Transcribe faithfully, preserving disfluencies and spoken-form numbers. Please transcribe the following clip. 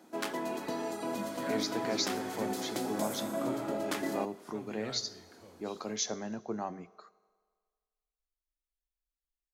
És d'aquesta font psicològica que deriva el progrés i el creixement econòmic.